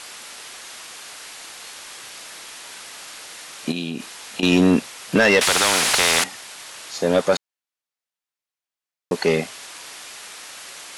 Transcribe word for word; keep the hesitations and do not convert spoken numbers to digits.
Y, y Nadia, perdón, que se me ha pasado que